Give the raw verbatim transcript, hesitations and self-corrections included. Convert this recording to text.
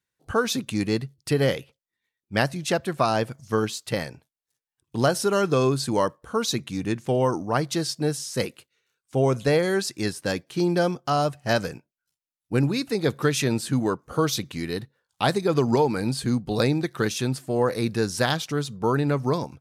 persecuted today. Matthew chapter five, verse ten. Blessed are those who are persecuted for righteousness' sake, for theirs is the kingdom of heaven. When we think of Christians who were persecuted, I think of the Romans who blamed the Christians for a disastrous burning of Rome.